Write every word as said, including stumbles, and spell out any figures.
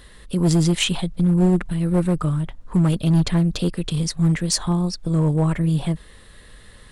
It was as if she had been wooed by a river god, who might any time take her to his wondrous halls below a watery heaven.